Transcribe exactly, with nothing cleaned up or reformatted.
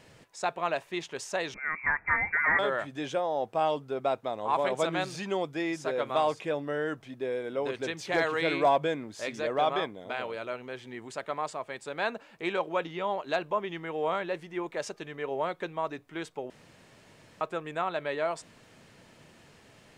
Ça prend l'affiche le seize juin. Puis déjà, on parle de Batman. On en va, on va semaine, nous inonder de Val Kilmer, puis de l'autre, le petit gars qui fait le Robin aussi. Exactement. Le Robin, hein, ben ouais. oui, alors imaginez-vous, ça commence en fin de semaine. Et Le Roi Lion, l'album est numéro un, la vidéocassette est numéro un. Que demander de plus pour... En terminant, la meilleure...